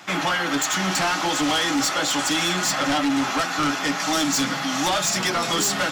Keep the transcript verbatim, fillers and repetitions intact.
Player that's two tackles away in the special teams of having the record at Clemson. Loves to get on those special